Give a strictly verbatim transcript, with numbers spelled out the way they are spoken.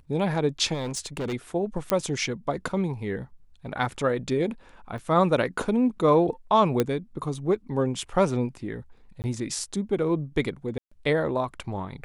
Then I had a chance to get a full professorship by coming here, and after I did, I found that I couldn't go on with it because Whitburn's president here, and he's a stupid old bigot with an airlocked mind.